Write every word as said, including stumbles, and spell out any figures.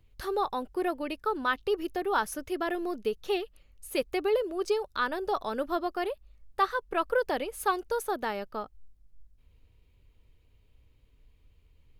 ପ୍ରଥମ ଅଙ୍କୁରଗୁଡ଼ିକ ମାଟି ଭିତରୁ ଆସୁଥିବାର ମୁଁ ଦେଖେ, ସେତେବେଳେ ମୁଁ ଯେଉଁ ଆନନ୍ଦ ଅନୁଭବ କରେ, ତାହା ପ୍ରକୃତରେ ସନ୍ତୋଷଦାୟକ।